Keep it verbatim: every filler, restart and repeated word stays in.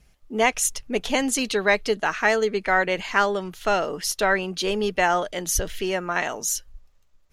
Next, Mackenzie directed the highly regarded Hallam Foe, starring Jamie Bell and Sophia Myles.